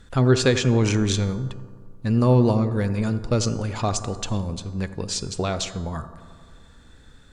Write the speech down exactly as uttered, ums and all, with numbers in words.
Conversation was resumed, and no longer in the unpleasantly hostile tones of Nicholas's last remark.